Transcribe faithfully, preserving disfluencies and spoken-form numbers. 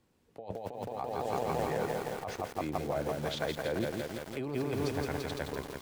পথ আসলে আসলে মোবাইলের সাইটটারই এগুলো থেকে চেষ্টা করতে